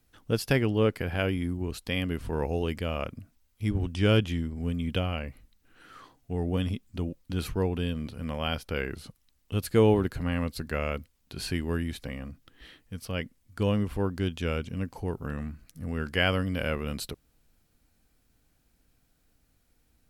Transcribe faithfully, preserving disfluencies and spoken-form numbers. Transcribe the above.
Let's take a look at how you will stand before a holy God. He will judge you when you die, or when he, the, this world ends in the last days. Let's go over the commandments of God to see where you stand. It's like going before a good judge in a courtroom, and we are gathering the evidence to